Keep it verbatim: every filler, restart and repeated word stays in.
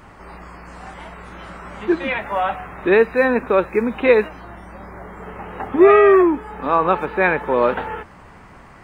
She's Santa Claus. There's Santa Claus. Give him a kiss. Woo! Well, enough of Santa Claus.